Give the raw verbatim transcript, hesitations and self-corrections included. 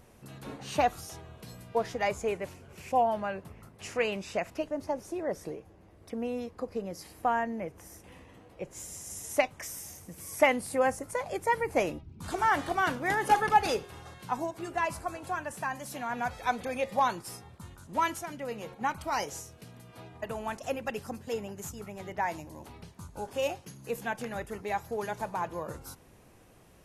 chefs, or should I say the formal trained chef, take themselves seriously. To me, cooking is fun, it's, it's sex, it's sensuous, it's, a, it's everything. Come on, come on, where is everybody? I hope you guys coming to understand this, you know, I'm not, I'm doing it once. Once I'm doing it, not twice. I don't want anybody complaining this evening in the dining room, okay? If not, you know, it will be a whole lot of bad words.